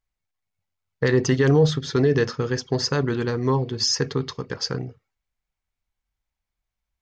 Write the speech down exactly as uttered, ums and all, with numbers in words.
Elle est également soupçonnée d'être responsable de la mort de sept autres personnes.